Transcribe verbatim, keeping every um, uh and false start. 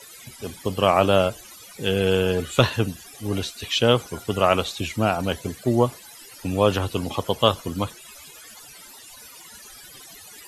القدرة على الفهم والاستكشاف، والقدرة على استجماع أماكن القوة ومواجهة المخططات والمكر.